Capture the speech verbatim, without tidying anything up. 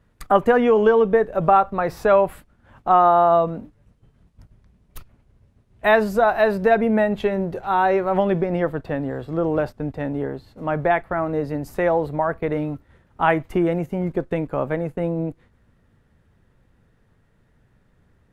I'll tell you a little bit about myself. Um, as, uh, as Debbie mentioned, I've, I've only been here for ten years, a little less than ten years. My background is in sales, marketing, I T, anything you could think of, anything